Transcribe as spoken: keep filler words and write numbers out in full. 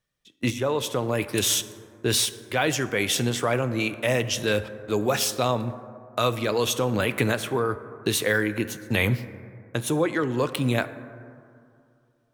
is Yellowstone Lake, this this geyser basin is right on the edge, the, the west thumb of Yellowstone Lake, and that's where this area gets its name. And so what you're looking at